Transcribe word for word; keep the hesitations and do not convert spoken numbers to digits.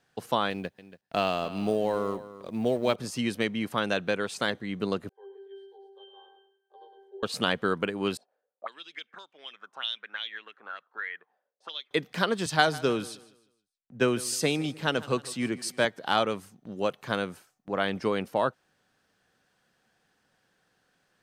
find uh, more more weapons to use. Maybe you find that better sniper you've been looking for. Or sniper, but it was a really good purple one at the time, but now you're looking to upgrade. So like it kind of just has those those samey kind of hooks you'd expect out of what kind of what I enjoy in Far Cry.